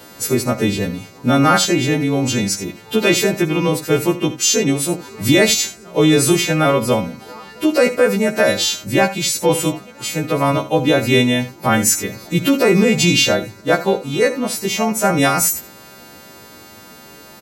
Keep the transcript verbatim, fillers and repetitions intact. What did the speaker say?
co jest na tej ziemi, na naszej ziemi łomżyńskiej. Tutaj święty Bruno z Querfurtu przyniósł wieść o Jezusie narodzonym. Tutaj pewnie też w jakiś sposób świętowano objawienie pańskie. I tutaj my dzisiaj, jako jedno z tysiąca miast,